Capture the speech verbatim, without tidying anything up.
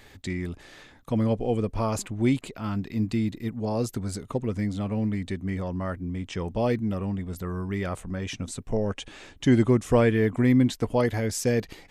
deal coming up over the past week, and indeed it was. There was a couple of things. Not only did Micheál Martin meet Joe Biden, not only was there a reaffirmation of support to the Good Friday Agreement, the White House said